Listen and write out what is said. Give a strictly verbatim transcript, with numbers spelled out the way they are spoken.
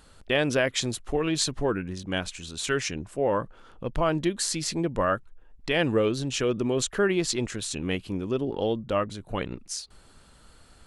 Dan's actions poorly supported his master's assertion, for, upon Duke's ceasing to bark, Dan rose and showed the most courteous interest in making the little old dog's acquaintance.